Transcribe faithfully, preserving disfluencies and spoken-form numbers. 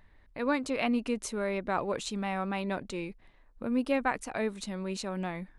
It won't do any good to worry about what she may or may not do. When we go back to Overton, we shall know.